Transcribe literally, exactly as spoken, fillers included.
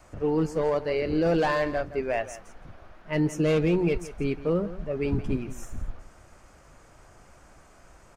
rules over the yellow land of the West, enslaving its people, the Winkies.